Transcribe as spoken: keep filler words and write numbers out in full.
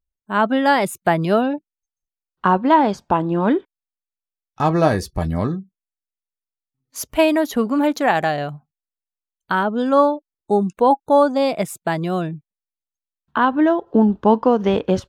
Habla español. Habla español? Habla español? 스페인어 조금 할 줄 알아요. Hablo un poco de español. Hablo un poco de español.